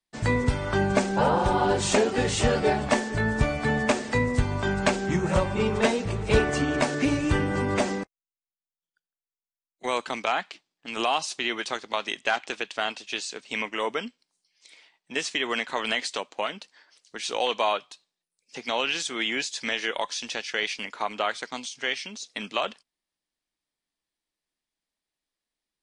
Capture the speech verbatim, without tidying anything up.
Ah, sugar, sugar, you help me make A T P. Welcome back. In the last video we talked about the adaptive advantages of hemoglobin. In this video we're going to cover the next stop point, which is all about technologies we use to measure oxygen saturation and carbon dioxide concentrations in blood.